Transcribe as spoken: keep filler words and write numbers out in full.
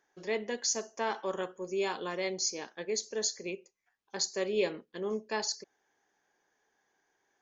el dret d'acceptar o repudiar l'herència hagués prescrit, estaríem en un cas clar